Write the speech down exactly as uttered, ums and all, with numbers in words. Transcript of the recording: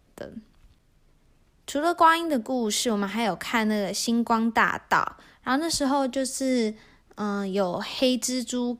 的。除了光阴的故事，我们还有看那个星光大道，然后那时候就是嗯、呃，有黑蜘蛛